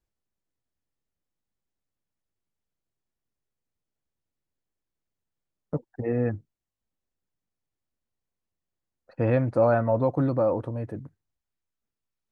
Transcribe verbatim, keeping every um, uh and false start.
اوكي. فهمت، اه يعني الموضوع كله بقى اوتوميتد.